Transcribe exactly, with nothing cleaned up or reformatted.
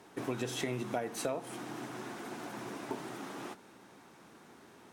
It will just change it by itself.